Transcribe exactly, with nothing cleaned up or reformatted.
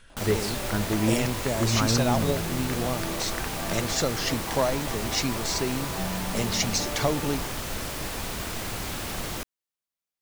This and uh, she said, I want new lungs. And so she prayed and she received, and she's totally